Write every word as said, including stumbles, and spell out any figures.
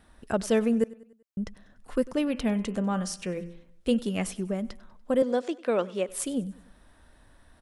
Observing the wind, quickly returned to the monastery, thinking as he went what a lovely girl he had seen.